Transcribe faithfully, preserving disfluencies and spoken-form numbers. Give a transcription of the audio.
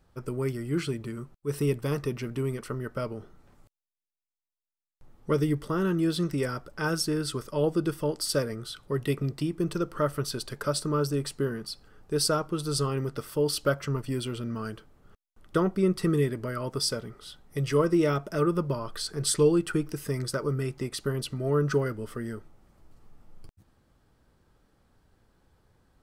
but the way you usually do, with the advantage of doing it from your Pebble. Whether you plan on using the app as is with all the default settings, or digging deep into the preferences to customize the experience, this app was designed with the full spectrum of users in mind. Don't be intimidated by all the settings. Enjoy the app out of the box and slowly tweak the things that would make the experience more enjoyable for you.